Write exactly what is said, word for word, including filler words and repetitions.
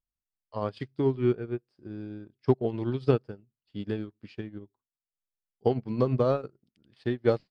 Aşık da oluyor, evet. Eee, çok onurlu zaten. Hile yok, bir şey yok. Oğlum bundan daha şey bir